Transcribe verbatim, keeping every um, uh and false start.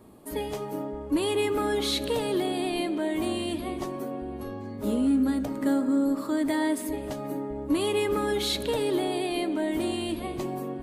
मेरी मुश्किलें बड़ी है, ये मत कहो खुदा से, मेरी मुश्किलें